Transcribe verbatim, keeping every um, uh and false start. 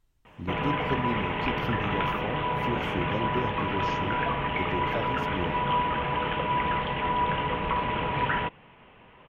Les deux premiers mots qu'écrivit l'enfant furent ceux d'Albert Durocher et de Clarisse Goa.